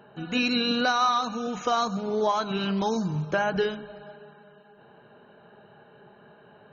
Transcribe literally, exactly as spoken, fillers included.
الله فهو المهتد